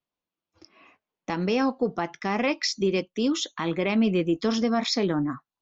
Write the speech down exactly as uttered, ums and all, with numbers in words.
També ha ocupat càrrecs directius al Gremi d'Editors de Barcelona.